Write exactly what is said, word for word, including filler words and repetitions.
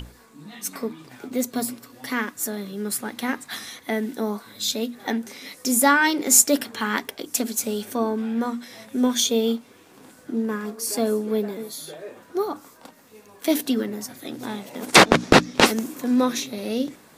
it's called, this puzzle's called Cat, so he must like cats, um, or she. Um, design a sticker pack activity for Mo Moshi Magso winners. What? fifty winners, I think. I have no idea. Um, for Moshi